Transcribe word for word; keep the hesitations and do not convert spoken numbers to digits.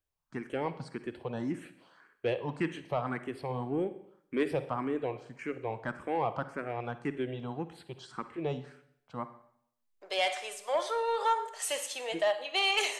quelqu'un parce que tu es trop naïf, ben, ok, tu te fais arnaquer cent euros, mais ça te permet dans le futur, dans quatre ans, à pas te faire arnaquer deux mille euros puisque tu seras plus naïf, tu vois. Béatrice, bonjour, c'est ce qui m'est arrivé.